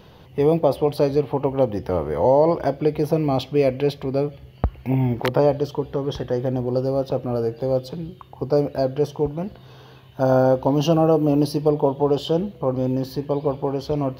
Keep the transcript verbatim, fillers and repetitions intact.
এবং পাসপোর্ট সাইজের ফটোগ্রাফ দিতে হবে। All application must be address to the, কোথায় অ্যাড্রেস করতে হবে সেটা এখানে বলে দেওয়া আছে, আপনারা দেখতে পাচ্ছেন কোথায় অ্যাড্রেস করবেন। Commissioner of municipal corporation for municipal corporation or